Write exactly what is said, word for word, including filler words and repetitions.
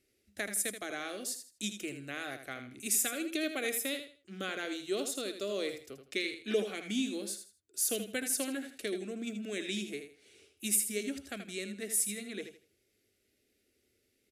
estar separados y que nada cambie. ¿Y saben qué me parece maravilloso de todo esto? Que los amigos son personas que uno mismo elige, y si ellos también deciden elegir